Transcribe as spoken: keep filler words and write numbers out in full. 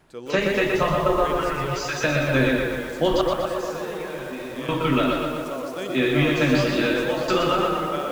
Tek tek tahtalarla seslendi. O tahtaları yokturlar. Üye temsilcileri. O sırada